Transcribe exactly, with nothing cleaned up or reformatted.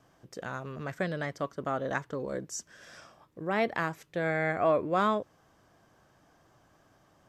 Um, my friend and I talked about it afterwards. Right after, or while